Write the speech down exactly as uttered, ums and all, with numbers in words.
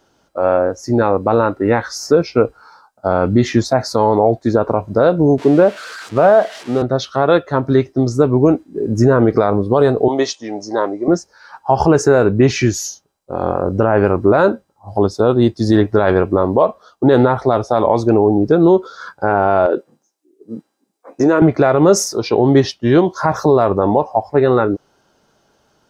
signal balandligi yaxshisi shu besh yuz sakson olti yuz atrofida bugungi kunda va undan tashqari komplektimizda bugun dinamiklarimiz bor, ya'ni o'n besh dyum dinamikimiz. Xohlasalar besh yuz driver bilan, xohlasalar yetti yuz ellik driver bilan bor. Buni ham narxlari sal ozgina o'ynaydi. No dinamiklarimiz o'sha o'n besh dyum har xillaridan bor, xohlaganlar